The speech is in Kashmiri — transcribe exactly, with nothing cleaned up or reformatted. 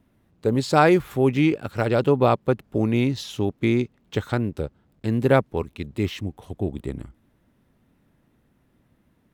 تٔمِس آیہِ فوجی اخراجاتو باپتھ پوٗنے، سوپے، چکھن تہٕ اِندرا پوٗرٕکہِ دیشمُکھ حقوٗق دِنہٕ۔